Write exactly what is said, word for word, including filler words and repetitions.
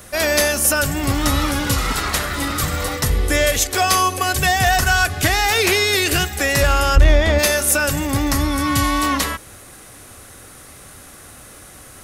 देश कौम दे राखे ही हथियारे सन।